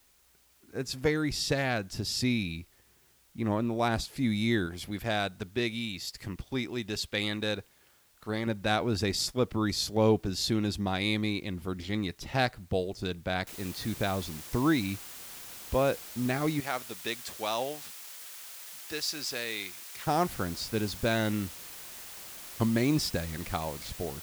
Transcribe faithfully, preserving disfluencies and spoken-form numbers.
it's very sad to see, you know, in the last few years, we've had the Big East completely disbanded. Granted, that was a slippery slope as soon as Miami and Virginia Tech bolted back in two thousand three. But now you have the Big twelve. This is a conference that has been a mainstay in college sports.